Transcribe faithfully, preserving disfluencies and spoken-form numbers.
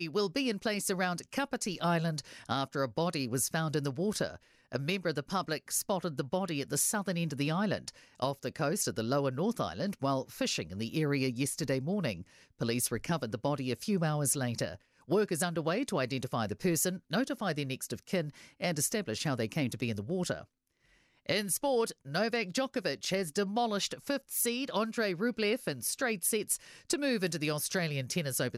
will be in place around Kapiti Island after a body was found in the water. A member of the public spotted the body at the southern end of the island, off the coast of the lower North Island, while fishing in the area yesterday morning. Police recovered the body a few hours later. Work is underway to identify the person, notify their next of kin and establish how they came to be in the water. In sport, Novak Djokovic has demolished fifth seed Andrei Rublev in straight sets to move into the Australian Tennis Open